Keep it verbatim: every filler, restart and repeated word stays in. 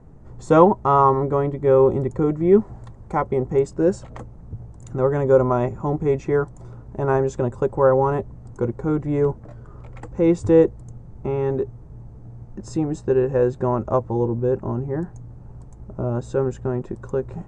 So um, I'm going to go into Code View, copy and paste this, and then we're going to go to my home page here, and I'm just going to click where I want it, go to Code View, paste it, and it seems that it has gone up a little bit on here. Uh, so I'm just going to click